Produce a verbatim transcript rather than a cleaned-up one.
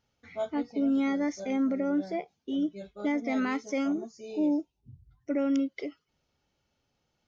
acuñadas en bronce y las demás en cuproníquel.